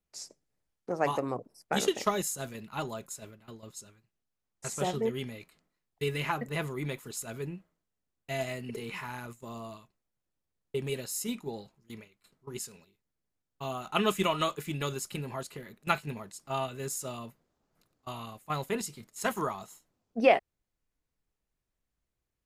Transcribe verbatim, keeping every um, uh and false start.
was like uh, the most. You should try seven. I like seven. I love seven, especially seven? the remake. They they have they have a remake for seven, and they have uh they made a sequel remake recently. Uh, I don't know if you don't know if you know this Kingdom Hearts character, not Kingdom Hearts. Uh, this uh, uh Final Fantasy character, Sephiroth. Yeah.